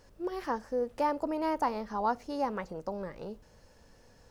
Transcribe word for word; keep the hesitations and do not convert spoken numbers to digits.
ไม่ค่ะคือแก้มก็ไม่แน่ใจไงคะว่าพี่แยมหมายถึงตรงไหน